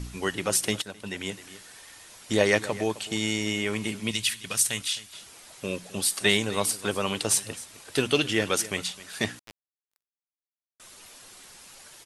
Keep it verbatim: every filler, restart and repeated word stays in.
engordei bastante na pandemia. E aí acabou que eu me identifiquei bastante com, com os treinos, nossa, tô levando muito a sério. Eu treino todo dia, basicamente.